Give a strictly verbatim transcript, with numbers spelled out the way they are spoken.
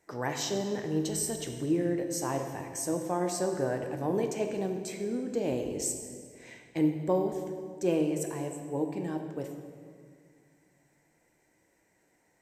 aggression. I mean, just such weird side effects. So far, so good. I've only taken them two days, and both days I have woken up with